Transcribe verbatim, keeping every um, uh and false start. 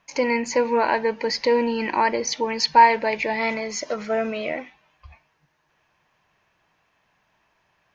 Weston and several other Bostonian artists were inspired by Johannes Vermeer.